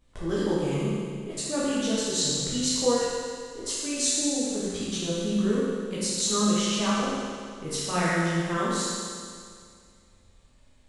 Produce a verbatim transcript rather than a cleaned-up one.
Political gang, it's grubby justice of the peace court, it's free school for the teaching of Hebrew, it's snobbish chapel, it's fire engine house,